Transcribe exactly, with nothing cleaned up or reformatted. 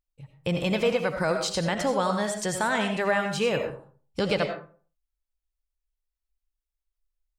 an innovative approach to mental wellness designed around you. You'll get a